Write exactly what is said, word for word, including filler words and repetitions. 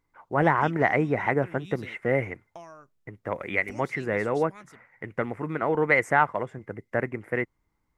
ولا عامله اي حاجه، فانت مش فاهم. انت يعني ماتش زي دوت، انت المفروض من اول ربع ساعه خلاص انت بتترجم فرقه